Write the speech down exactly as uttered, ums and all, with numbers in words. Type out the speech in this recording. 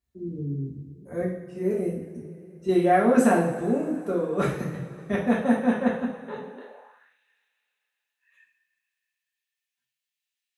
Mm, okey, llegamos al punto.